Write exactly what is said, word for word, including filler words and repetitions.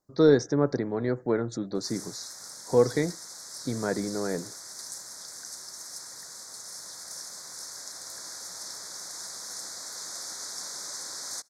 Fruto de este matrimonio fueron sus dos hijos, Jorge y Marie Noel.